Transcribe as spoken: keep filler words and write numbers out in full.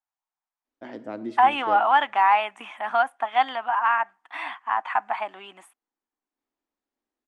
واحد ما عنديش ايوه مشكلة. وارجع عادي. هو استغل بقى، قعد قعد حبه حلوين.